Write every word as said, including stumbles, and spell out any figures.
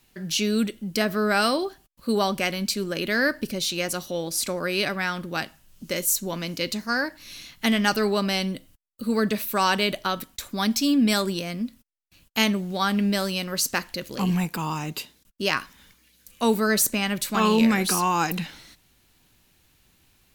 Jude Devereaux, who I'll get into later because she has a whole story around what this woman did to her, and another woman who were defrauded of twenty million dollars and one million dollars respectively. Oh my God. Yeah. Over a span of twenty oh years. Oh my God.